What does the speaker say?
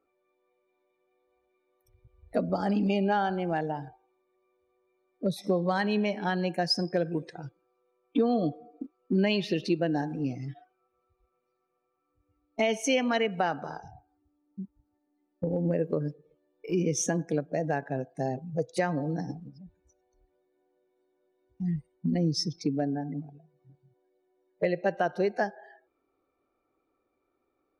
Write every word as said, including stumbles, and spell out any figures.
कब वाणी में ना आने वाला, उसको वाणी में आने का संकल्प उठा। क्यों? नई सृष्टि बनानी है। ऐसे हमारे बाबा, वो मेरे को ये संकल्प पैदा करता है, बच्चा होना है, नई सृष्टि बनाने वाला। पहले पता तो ही था,